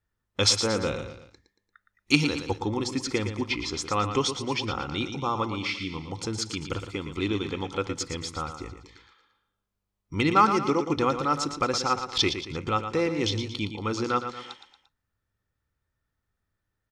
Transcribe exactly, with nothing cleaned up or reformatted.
S T B. Ihned po komunistickém puči se stala dost možná nejobávanějším mocenským prvkem v lidově demokratickém státě. Minimálně do roku devatenáct set padesát tři nebyla téměř nikým omezena